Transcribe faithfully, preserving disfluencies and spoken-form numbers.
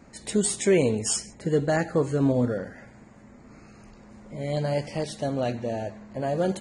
two strings to the back of the motor, and I attached them like that, and I went